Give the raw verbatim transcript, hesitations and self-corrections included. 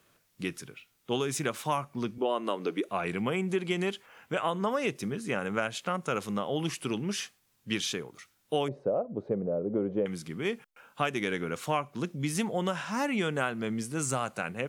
getirir. Dolayısıyla farklılık bu anlamda bir ayrıma indirgenir ve anlama yetimiz yani Verstand tarafından oluşturulmuş bir şey olur. Oysa bu seminerde göreceğimiz gibi Heidegger'e göre farklılık bizim ona her yönelmemizde zaten hep